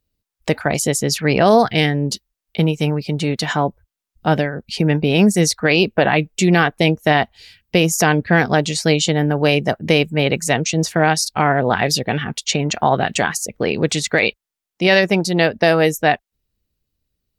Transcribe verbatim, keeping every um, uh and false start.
the crisis is real and anything we can do to help other human beings is great. But I do not think that based on current legislation and the way that they've made exemptions for us, our lives are going to have to change all that drastically, which is great. The other thing to note, though, is that